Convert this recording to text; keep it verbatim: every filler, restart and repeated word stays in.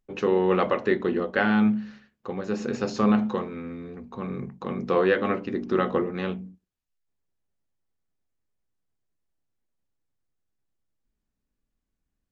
mucho la parte de Coyoacán, como esas, esas zonas con, con, con todavía con arquitectura colonial.